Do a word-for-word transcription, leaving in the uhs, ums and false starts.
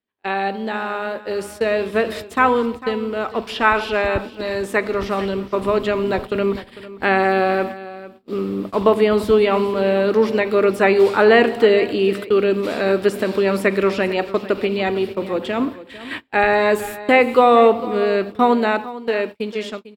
na, w całym tym obszarze zagrożonym powodzią, na którym obowiązują różnego rodzaju alerty i w którym występują zagrożenia podtopieniami i powodzią. Z tego ponad pięćdziesiąt